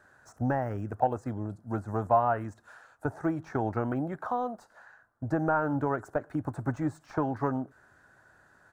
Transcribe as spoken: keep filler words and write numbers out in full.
May, the policy was, was revised for three children. I mean, you can't demand or expect people to produce children